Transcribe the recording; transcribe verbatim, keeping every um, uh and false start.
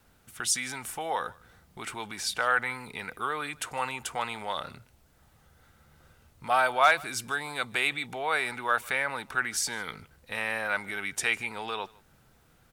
for season four, which will be starting in early twenty twenty-one. My wife is bringing a baby boy into our family pretty soon, and I'm going to be taking a little